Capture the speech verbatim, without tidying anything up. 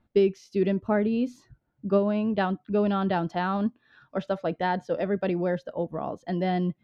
big student parties going down going on downtown or stuff like that. So everybody wears the overalls. And then